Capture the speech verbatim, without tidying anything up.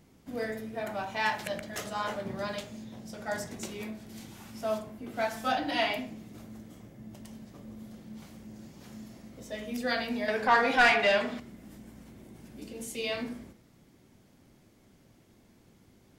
where you have a hat that turns on when you're running so cars can see you. So you press button A. You say he's running, you're in the car behind him. You can see him.